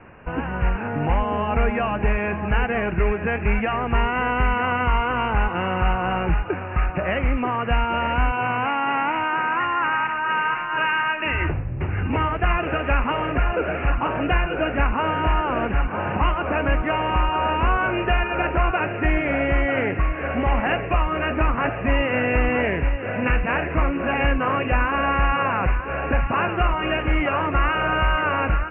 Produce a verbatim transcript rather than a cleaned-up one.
ما رو یادت نره روز قیامت ای مادر ما در دو جهان آن در دو جهان فاطمه جان دل به تو بستی محبان تو هستی نظر کن ز عنایت به فردای قیامت